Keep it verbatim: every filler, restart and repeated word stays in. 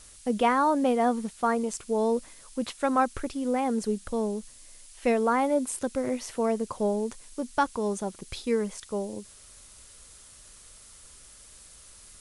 A gown made of the finest wool, which from our pretty lambs we pull, fair lined slippers for the cold, with buckles of the purest gold.